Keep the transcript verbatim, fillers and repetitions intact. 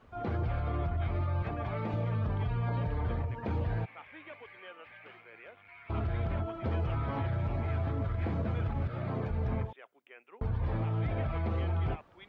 Θα φύγει από την έδρα της περιφέρειας, θα φύγει από την έδρα του Κέντρου, θα φύγει από την Κέρκυρα που είναι